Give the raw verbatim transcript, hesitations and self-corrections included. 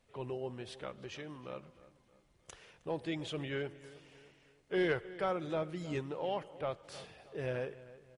ekonomiska bekymmer. Någonting som ju ökar lavinartat eh,